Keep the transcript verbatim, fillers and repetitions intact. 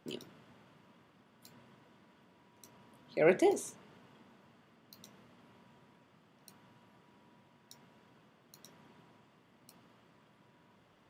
new. Here it is.